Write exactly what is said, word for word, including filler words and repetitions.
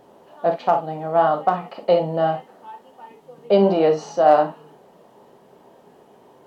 of travelling around. Back in uh, India's uh,